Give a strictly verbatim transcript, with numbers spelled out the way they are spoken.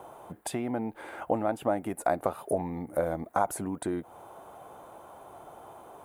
Themen und manchmal geht es einfach um ähm, absolute